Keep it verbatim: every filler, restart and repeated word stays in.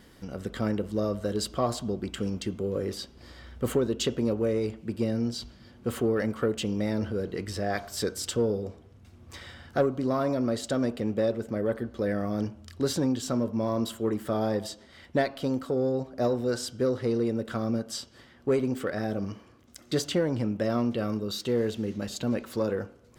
of the kind of love that is possible between two boys, before the chipping away begins, before encroaching manhood exacts its toll. I would be lying on my stomach in bed with my record player on, listening to some of Mom's forty-fives, Nat King Cole, Elvis, Bill Haley and the Comets, waiting for Adam. Just hearing him bound down those stairs made my stomach flutter.